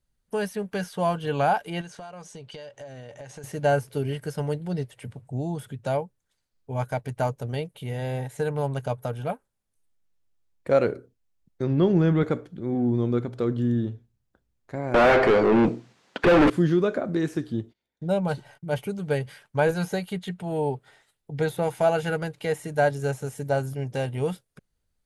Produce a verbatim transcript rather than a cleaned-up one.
Conheci um pessoal de lá e eles falaram assim que é, é, essas cidades turísticas são muito bonitas, tipo Cusco e tal, ou a capital também, que é. Você lembra o nome da capital de lá? Cara, eu não lembro a cap- o nome da capital de. Caraca, eu não- cara, me fugiu da cabeça aqui. Não, mas, mas tudo bem. Mas eu sei que, tipo, o pessoal fala geralmente que é cidades, essas cidades do interior.